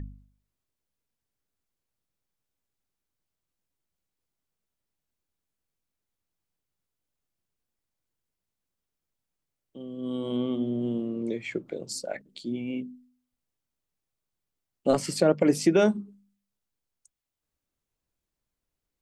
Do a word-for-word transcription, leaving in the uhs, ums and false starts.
Hum, deixa eu pensar aqui. Nossa Senhora Aparecida.